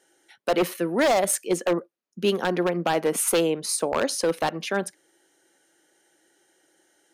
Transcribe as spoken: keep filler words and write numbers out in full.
But if the risk is a, being underwritten by the same source, so if that insurance